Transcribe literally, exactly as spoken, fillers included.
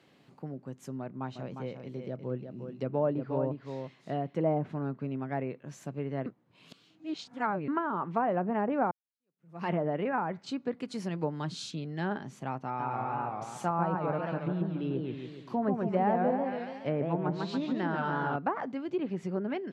Comunque insomma ormai avete il diaboli diabolico, diabolico eh, telefono e quindi magari sapete ma vale la pena arrivare provare ad arrivarci perché ci sono i Bomb Machine, serata Psy, rockabilly come si deve. E Bomb Machine, beh, devo dire che secondo me